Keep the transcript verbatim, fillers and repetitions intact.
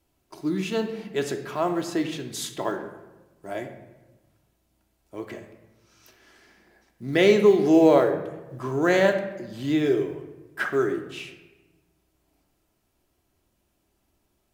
Inclusion is a conversation starter, right? Okay. May the Lord grant you courage.